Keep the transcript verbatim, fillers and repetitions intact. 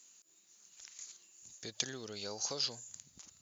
Петлюра, я ухожу.